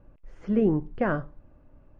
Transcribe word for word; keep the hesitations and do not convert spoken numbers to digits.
slinka